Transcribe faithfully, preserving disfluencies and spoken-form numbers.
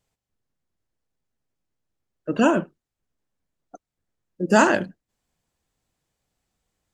Total. Total.